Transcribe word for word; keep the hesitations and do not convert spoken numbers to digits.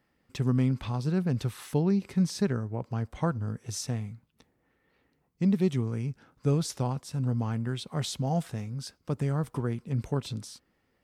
to remain positive and to fully consider what my partner is saying. Individually, those thoughts and reminders are small things, but they are of great importance.